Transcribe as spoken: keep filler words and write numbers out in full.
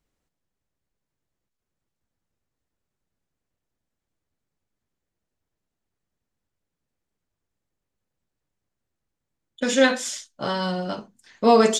就是呃，我有个